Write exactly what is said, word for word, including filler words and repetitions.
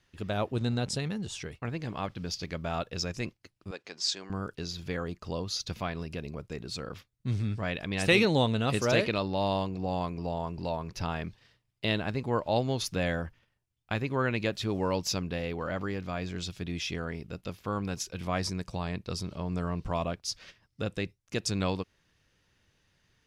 about within that same industry. What I think I'm optimistic about is I think the consumer is very close to finally getting what they deserve. Mm-hmm. Right? I mean, it's I taken long enough, it's right? It's taken a long, long, long, long time. And I think we're almost there. I think we're going to get to a world someday where every advisor is a fiduciary, that the firm that's advising the client doesn't own their own products, that they get to know the